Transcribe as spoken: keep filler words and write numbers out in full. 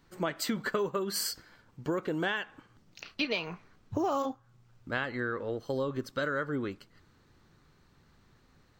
my two co-hosts, Brooke and Matt. Evening. Hello. Matt, your old hello gets better every week.